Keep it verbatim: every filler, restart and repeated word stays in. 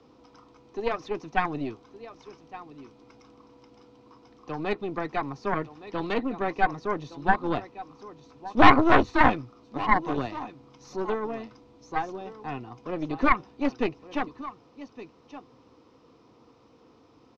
To the outskirts of town with you. To the outskirts of town with you. Don't make me break out my sword. Don't make, Don't make me break out my sword. Just walk away. Just walk away, son! Hop away. Slither away. Slide away. I don't know. Whatever you do. Come on. Yes, pig. Jump. Come on. Yes, pig. Jump.